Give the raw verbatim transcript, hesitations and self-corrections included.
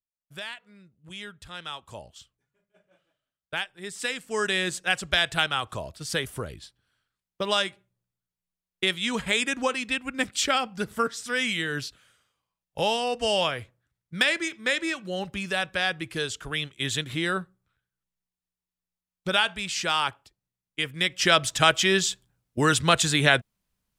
That and weird timeout calls. That his safe word is, that's a bad timeout call. It's a safe phrase. But, like, if you hated what he did with Nick Chubb the first three years, oh, boy. Maybe, maybe it won't be that bad because Kareem isn't here. But I'd be shocked if Nick Chubb's touches were as much as he had